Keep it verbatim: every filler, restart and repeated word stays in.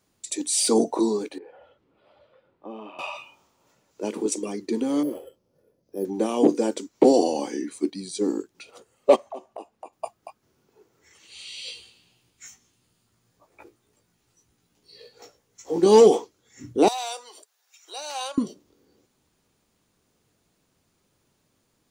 Tasted so good. Ah, that was my dinner. And now that boy for dessert. Oh no! Lamb! Lamb!